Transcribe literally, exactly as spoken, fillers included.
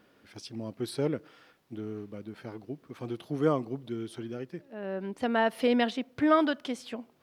facilement un peu seul, de, bah, de faire groupe, enfin de trouver un groupe de solidarité. Euh, ça m'a fait émerger plein d'autres questions.